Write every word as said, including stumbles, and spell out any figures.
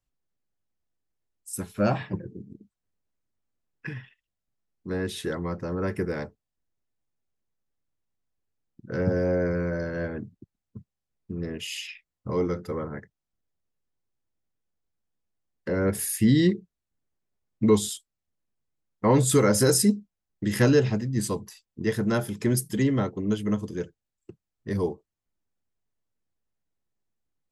سفاح. ماشي يا عم، هتعملها كده يعني. آه... ماشي، اقول لك طبعا حاجه. آه في بص، عنصر اساسي بيخلي الحديد يصدي، دي خدناها في الكيمستري، ما كناش بناخد غيرها. ايه هو؟